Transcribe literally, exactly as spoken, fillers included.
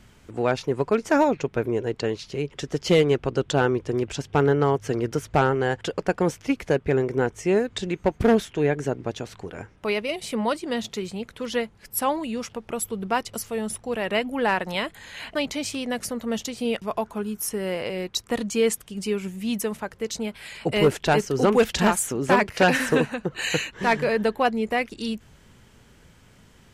Właśnie w okolicach oczu pewnie najczęściej. Czy te cienie pod oczami, te nieprzespane noce, niedospane, czy o taką stricte pielęgnację, czyli po prostu jak zadbać o skórę. Pojawiają się młodzi mężczyźni, którzy chcą już po prostu dbać o swoją skórę regularnie. Najczęściej jednak są to mężczyźni w okolicy czterdziestki, gdzie już widzą faktycznie upływ czasu, upływ ząb czasu, ząb tak. czasu. Tak, dokładnie tak i